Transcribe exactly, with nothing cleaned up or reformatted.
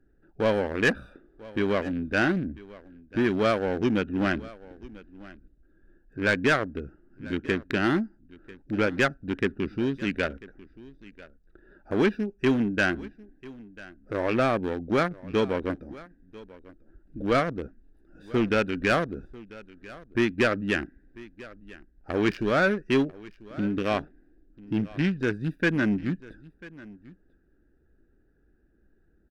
واغلق بواغندان بواغرumedloin. La garde de quelqu'un ou la garde de quelque chose égale. Aweshu eundan. Orlabo guard d'obergantan. Guarde, soldat de garde, et gardien. Aweshual eu indra. Implique das Differenzit